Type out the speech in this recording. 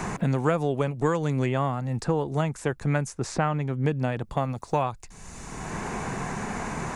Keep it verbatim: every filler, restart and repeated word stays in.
and the revel went whirlingly on until at length there commenced the sounding of midnight upon the clock.